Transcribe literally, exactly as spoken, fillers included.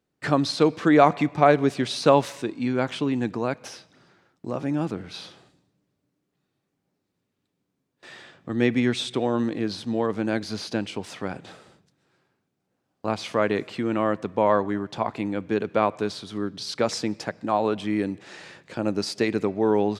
become so preoccupied with yourself that you actually neglect loving others. Or maybe your storm is more of an existential threat. Last Friday at Q and R at the bar, we were talking a bit about this as we were discussing technology and kind of the state of the world.